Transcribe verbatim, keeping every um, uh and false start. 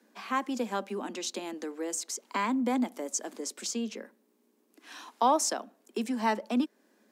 Happy to help you understand the risks and benefits of this procedure. Also, if you have any